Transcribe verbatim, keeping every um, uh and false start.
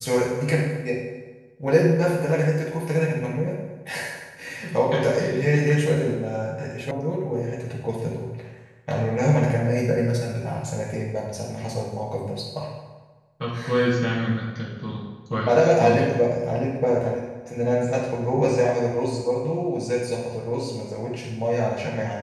بس هو دي كانت يعني، ولاد بقى في الثلاجه حته كفته كده كانت مرميه. هو كنت هي هي شويه ال- الشباب دول وحته الكفته دول. يعني لهم انا كان بقالي بقالي مثلا بتاع سنتين بقى من ساعه ما حصل الموقف ده الصراحه. طب كويس يا عم إنك كلته بعدها بقى كويس اتعلمت والله. بقى اتعلمت بقى اتعلمت ان انا انزل ادخل جوه ازاي اعمل الرز برضو، وازاي تظبط الرز ما تزودش الميه علشان ما